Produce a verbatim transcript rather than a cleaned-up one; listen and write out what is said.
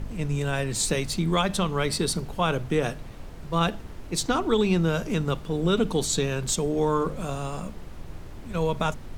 in the United States. He writes on racism quite a bit, but it's not really in the in the political sense or uh, you know about